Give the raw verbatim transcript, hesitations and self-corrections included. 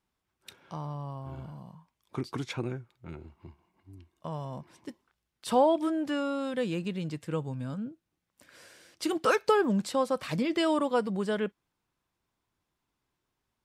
아, 그, 그렇잖아요. 네. 어, 근데 저분들의 얘기를 이제 들어보면 지금 똘똘 뭉쳐서 단일 대우로 가도 모자를